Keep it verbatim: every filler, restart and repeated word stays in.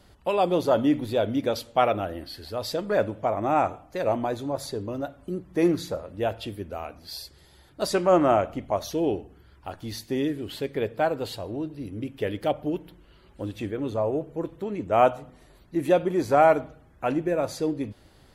Olá, meus amigos e amigas paranaenses. A Assembleia do Paraná terá mais uma semana intensa de atividades. Na semana que passou, aqui esteve o secretário da Saúde, Michele Caputo, onde tivemos a oportunidade de viabilizar a liberação de